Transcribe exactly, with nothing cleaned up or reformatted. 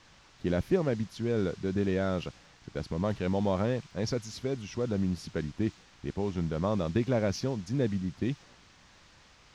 qui est la firme habituelle de délayage. C'est à ce moment que Raymond Morin, insatisfait du choix de la municipalité, dépose une demande en déclaration d'inhabilité.